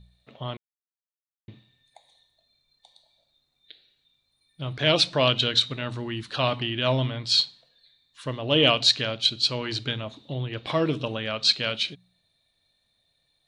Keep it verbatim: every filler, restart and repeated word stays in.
on now, past projects, whenever we've copied elements from a layout sketch, it's always been a, only a part of the layout sketch.